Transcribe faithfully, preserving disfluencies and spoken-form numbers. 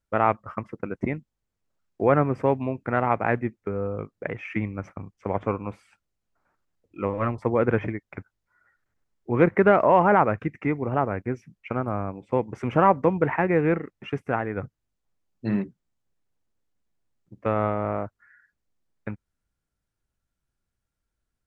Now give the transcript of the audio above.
بلعب بخمسة وتلاتين، وانا مصاب ممكن العب عادي ب بعشرين مثلا، سبعتاشر ونص، لو انا مصاب وقادر اشيل كده. وغير كده اه هلعب اكيد كيبل، هلعب على جزم عشان انا مصاب، بس مش هلعب دمبل حاجه غير الشيست العالي ده. امم. انت انت